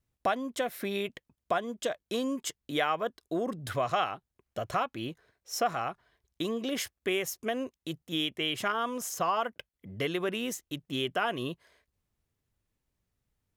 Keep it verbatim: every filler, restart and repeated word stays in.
पञ्च फीट् पञ्च इञ्च् यावत् ऊर्ध्वः, तथापि सः इङ्ग्लिश् पेस्मेन् इत्येतेषां सार्ट् डेलिवरीस् इत्येतानि